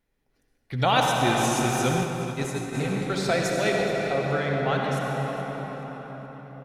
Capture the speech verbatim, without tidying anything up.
Gnosticism is an imprecise label covering monism.